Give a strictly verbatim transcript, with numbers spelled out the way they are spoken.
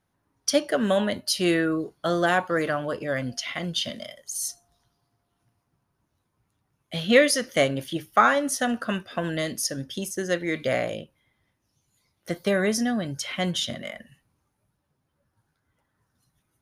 take a moment to elaborate on what your intention is. And here's the thing, if you find some components, some pieces of your day that there is no intention in,